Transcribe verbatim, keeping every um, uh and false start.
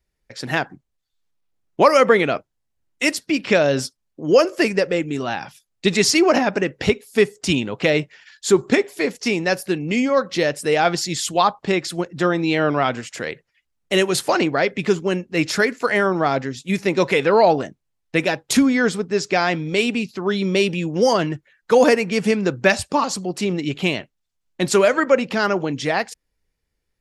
and happy. Why do I bring it up? It's because one thing that made me laugh. Did you see what happened at pick fifteen? Okay. So pick fifteen, that's the New York Jets. They obviously swapped picks w- during the Aaron Rodgers trade. And it was funny, right? Because when they trade for Aaron Rodgers, you think, okay, they're all in. They got two years with this guy, maybe three, maybe one. Go ahead and give him the best possible team that you can. And so everybody kind of, when Jackson